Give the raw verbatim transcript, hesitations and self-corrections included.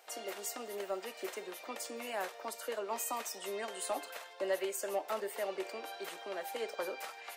La mission de deux mille vingt-deux qui était de continuer à construire l'enceinte du mur du centre. Il y en avait seulement un de fait en béton et du coup on a fait les trois autres.